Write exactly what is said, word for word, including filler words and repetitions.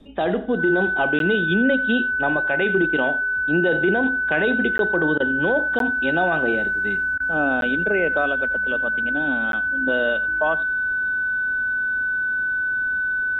தடுப்பு தினம் அப்படின்னு இன்னைக்கு நம்ம கடைபிடிக்கிறோம். இந்த தினம் கடைபிடிக்கப்படுவதன் நோக்கம் என்னவாங்கய்யா இருக்குது? இன்றைய காலகட்டத்தில் பார்த்தீங்கன்னா இந்த ஃபாஸ்ட்